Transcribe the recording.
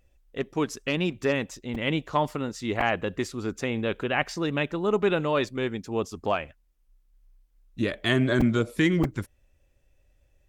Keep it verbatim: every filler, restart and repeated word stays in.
it puts any dent in any confidence you had that this was a team that could actually make a little bit of noise moving towards the play. Yeah, and, and the thing with the